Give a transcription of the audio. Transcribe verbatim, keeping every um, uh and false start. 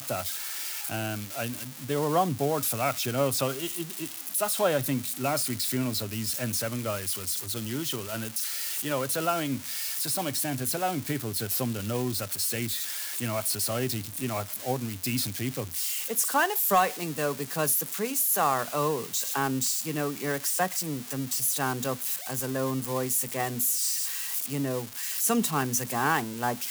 that. Um, I, they were on board for that, you know. So it, it, it, that's why I think last week's funerals of these N seven guys was, was unusual. And it's, you know, it's allowing, to some extent, it's allowing people to thumb their nose at the state, you know, at society, you know, at ordinary, decent people. It's kind of frightening, though, because the priests are old and, you know, you're expecting them to stand up as a lone voice against, you know, sometimes a gang. Like,